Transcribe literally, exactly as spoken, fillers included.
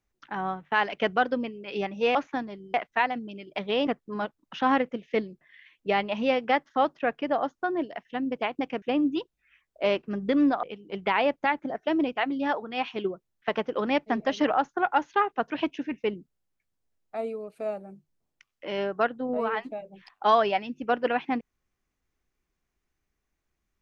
اه فعلا كانت برضو من، يعني هي اصلا ال- فعلا من الاغاني كانت م- شهرت الفيلم. يعني هي جت فتره كده اصلا الافلام بتاعتنا كانت الافلام دي آه، من ضمن ال- الدعايه بتاعت الافلام ان يتعمل ليها اغنيه حلوه، فكانت الاغنيه ايوه ايوه. بتنتشر اسرع اسرع فتروحي تشوفي الفيلم. ايوه فعلا. آه، برضو ايوه عن فعلا. اه يعني انت برضو لو احنا